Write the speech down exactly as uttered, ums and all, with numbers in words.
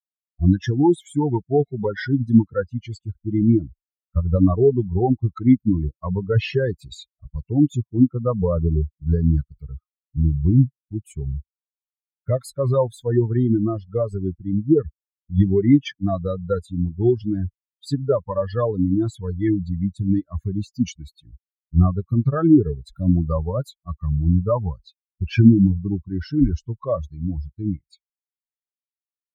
А началось все в эпоху больших демократических перемен, когда народу громко крикнули «обогащайтесь», а потом тихонько добавили для некоторых «любым путем». Как сказал в свое время наш газовый премьер, его речь, надо отдать ему должное, всегда поражала меня своей удивительной афористичностью. Надо контролировать, кому давать, а кому не давать. Почему мы вдруг решили, что каждый может иметь?